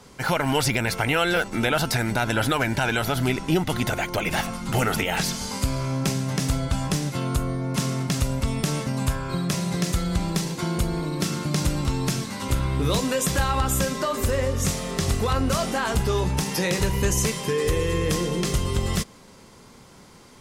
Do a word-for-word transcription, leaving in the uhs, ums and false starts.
Mejor música en español de los ochenta, de los noventa, de los dos mil y un poquito de actualidad. Buenos días. ¿Dónde estabas entonces cuando tanto te necesité?